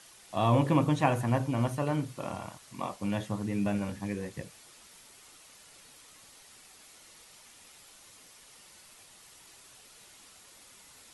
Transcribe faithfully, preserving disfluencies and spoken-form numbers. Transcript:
اه ممكن ما يكونش على سنتنا مثلا، فما كناش واخدين بالنا من حاجة زي كده.